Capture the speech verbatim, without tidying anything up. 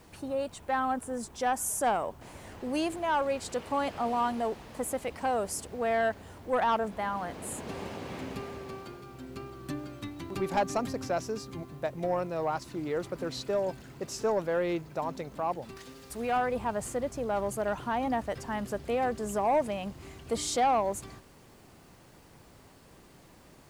pH balances just so. We've now reached a point along the Pacific coast where we're out of balance. We've had some successes, more in the last few years, but there's still, it's still a very daunting problem. We already have acidity levels that are high enough at times that they are dissolving the shells.